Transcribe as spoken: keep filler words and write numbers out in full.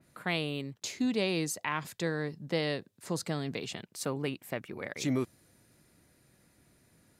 Ukraine two days after the full-scale invasion, so late February. She moved.